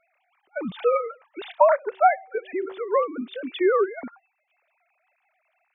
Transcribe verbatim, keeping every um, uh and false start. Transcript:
Despite the fact that he was a Roman centurion.